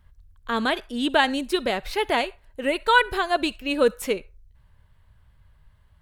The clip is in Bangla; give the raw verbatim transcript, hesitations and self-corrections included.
আমার ই বাণিজ্য ব্যবসাটায় রেকর্ড ভাঙা বিক্রি হচ্ছে।